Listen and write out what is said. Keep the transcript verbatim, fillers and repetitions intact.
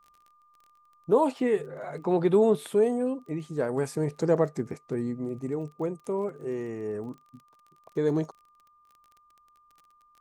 No, es que ah, como que tuve un sueño y dije, ya, voy a hacer una historia a partir de esto. Y me tiré un cuento, eh, un- quedé muy